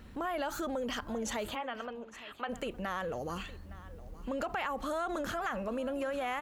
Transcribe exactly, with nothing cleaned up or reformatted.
ไม่แล้วคือมึงมึงใช้แค่นั้นมันมันติดนานเหรอวะมึงก็ไปเอาเพิ่มมึงข้างหลังก็มีตั้งเยอะแยะ